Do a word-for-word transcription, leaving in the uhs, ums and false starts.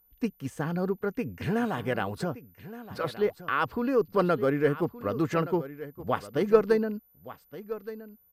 ती किसानहरूप्रति घृणा लागेर आउँछ जसले आफूले उत्पन्न गरिरहेको प्रदूषणको वास्तै गर्दैनन् वास्तै गर्दैनन्।